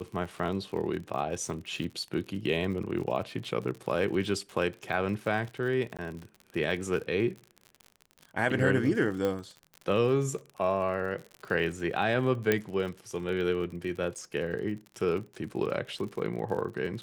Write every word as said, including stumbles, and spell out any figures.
with my friends where we buy some cheap spooky game and we watch each other play. We just played Cabin Factory and The Exit eight. I haven't heard of either of those. Those are crazy. I am a big wimp, so maybe they wouldn't be that scary to people who actually play more horror games.